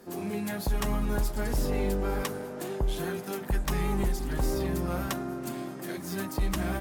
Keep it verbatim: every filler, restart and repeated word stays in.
У меня все ровно спасибо. Жаль, только ты не спросила, как за тебя